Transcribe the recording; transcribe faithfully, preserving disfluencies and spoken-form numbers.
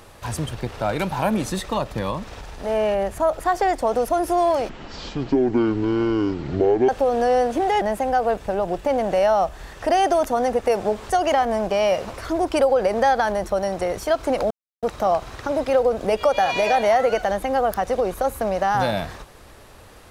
갔으면 좋겠다 이런 바람이 있으실 것 같아요. 네, 서, 사실 저도 선수 시절에는 마라톤은 힘들다는 생각을 별로 못했는데요. 그래도 저는 그때 목적이라는 게 한국 기록을 낸다라는 저는 이제 실업팀이 부터 한국 기록은 내 거다, 내가 내야 되겠다는 생각을 가지고 있었습니다. 네.